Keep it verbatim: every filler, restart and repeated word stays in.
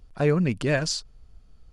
I only guess.